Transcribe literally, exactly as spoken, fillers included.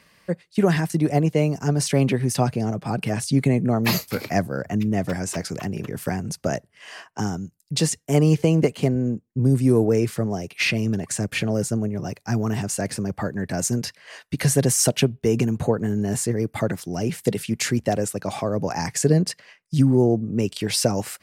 You don't have to do anything. I'm a stranger who's talking on a podcast. You can ignore me forever and never have sex with any of your friends. But um, just anything that can move you away from like shame and exceptionalism when you're like, I want to have sex and my partner doesn't, because that is such a big and important and necessary part of life that if you treat that as like a horrible accident, you will make yourself